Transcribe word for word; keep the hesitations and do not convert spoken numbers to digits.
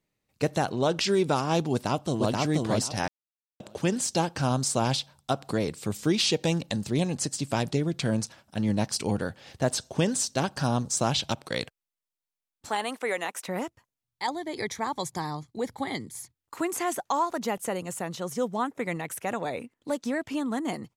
Get that luxury vibe without the luxury without the price tag. Quince.com slash upgrade for free shipping and three sixty-five day returns on your next order. That's quince.com slash upgrade. Planning for your next trip? Elevate your travel style with Quince. Quince has all the jet-setting essentials you'll want for your next getaway, like European linen,